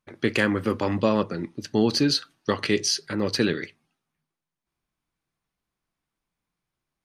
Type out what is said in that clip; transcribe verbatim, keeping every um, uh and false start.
began with a bombardment with mortars, rockets and artillery.